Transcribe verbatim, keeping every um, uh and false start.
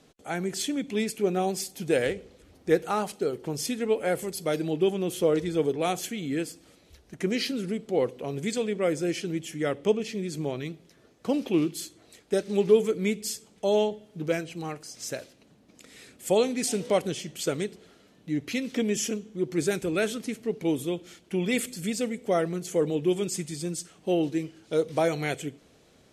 I'm extremely pleased to announce today that after considerable efforts by the Moldovan authorities over the last three years, the Commission's report on visa liberalization, which we are publishing this morning, concludes that Moldova meets all the benchmarks set. Following this Partnership Summit, the European Commission will present a legislative proposal to lift visa requirements for Moldovan citizens holding a biometric